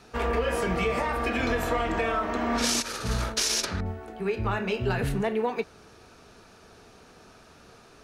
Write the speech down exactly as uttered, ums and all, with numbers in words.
Listen, do you have to do this right now? You eat my meatloaf and then you want me